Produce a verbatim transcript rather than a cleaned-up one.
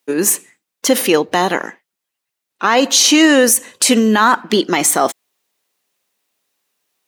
choose to feel better. I choose to not beat myself